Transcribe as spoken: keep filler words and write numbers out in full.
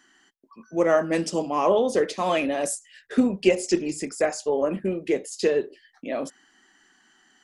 what our mental models are telling us who gets to be successful and who gets to, you know,